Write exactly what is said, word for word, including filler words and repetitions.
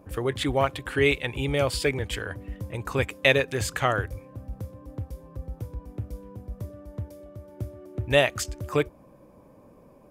for which you want to create an email signature and click Edit this card. Next, click